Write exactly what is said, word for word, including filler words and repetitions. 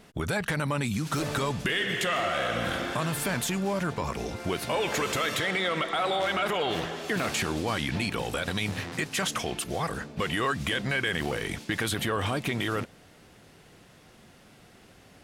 With that kind of money, you could go big time on a fancy water bottle with ultra titanium alloy metal. You're not sure why you need all that. I mean, it just holds water. But you're getting it anyway, because if you're hiking near an